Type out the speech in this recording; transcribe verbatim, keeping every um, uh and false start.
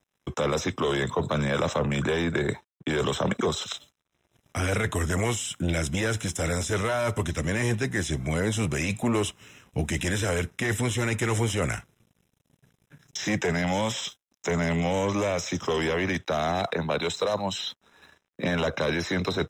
disfrutar la ciclovía en compañía de la familia y de, y de los amigos. A ver, recordemos las vías que estarán cerradas, porque también hay gente que se mueve en sus vehículos o que quiere saber qué funciona y qué no funciona. Sí, tenemos, tenemos la ciclovía habilitada en varios tramos. En la calle ciento